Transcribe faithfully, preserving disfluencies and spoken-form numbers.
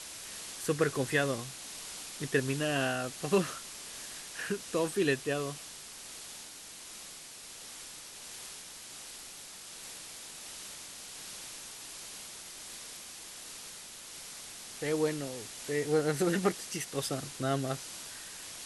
súper confiado y termina todo, todo fileteado. Qué bueno, qué bueno, esa es la parte chistosa, nada más.